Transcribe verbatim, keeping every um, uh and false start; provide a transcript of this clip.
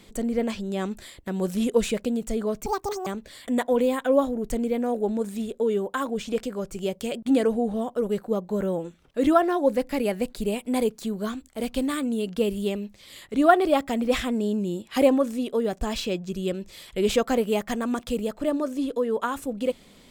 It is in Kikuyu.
tanire na hinya na muthii ucio akinyita igoti na uria rwahurutanire noguo muthii uyu agucirie kigoti giake nginya ruhuho rugikua ngoro. Riũa no gũtheka rĩathekire na rĩkiuga reke naniĩ ngerie. Riũa nĩ rĩakanire hanini harĩa muthii uyu atacenjirie, rĩgĩcoka rĩgĩakana makĩria kũrĩa muthii uyu abungire